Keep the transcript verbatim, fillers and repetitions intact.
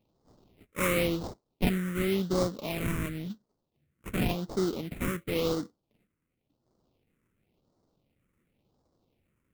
is I'm really big on trying to interpret